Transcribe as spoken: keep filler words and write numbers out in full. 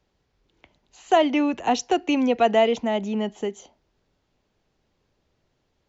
салют а что ты мне подаришь на одиннадцать